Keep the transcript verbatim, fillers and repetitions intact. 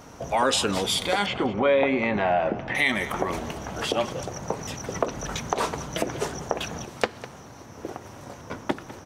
arsenal stashed away in a panic room or something.